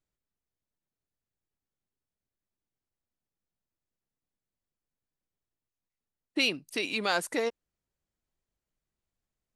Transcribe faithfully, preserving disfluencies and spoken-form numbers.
Sí, sí, y más que